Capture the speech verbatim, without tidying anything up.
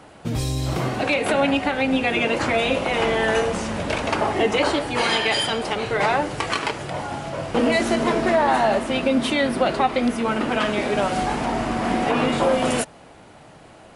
Okay, so when you come in, you gotta get a tray and a dish if you want to get some tempura. And here's the tempura, so you can choose what toppings you want to put on your udon. I usually